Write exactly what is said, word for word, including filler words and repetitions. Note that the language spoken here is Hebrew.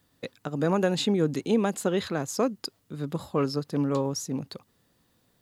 הרבה מאוד אנשים יודעים מה צריך לעשות, ובכל זאת הם לא עושים אותו.